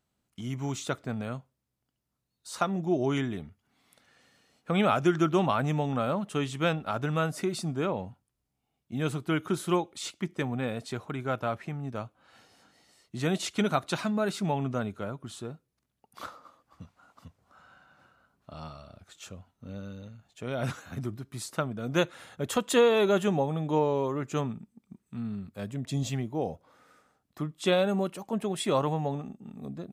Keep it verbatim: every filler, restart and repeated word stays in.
이 부 시작됐네요. 삼구오일 님. 형님 아들들도 많이 먹나요? 저희 집엔 아들만 셋인데요. 이 녀석들 클수록 식비 때문에 제 허리가 다 휩니다. 이제는 치킨을 각자 한 마리씩 먹는다니까요. 글쎄. 아, 그렇죠. 네, 저희 아이들도 비슷합니다. 근데 첫째가 좀 먹는 거를 좀, 음, 좀 진심이고, 둘째는 뭐 조금 조금씩 여러 번 먹는 건데,